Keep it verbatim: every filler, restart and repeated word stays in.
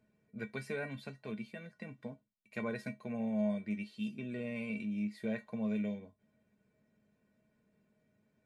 Después se dan un salto de origen en el tiempo, que aparecen como dirigibles y ciudades como de los...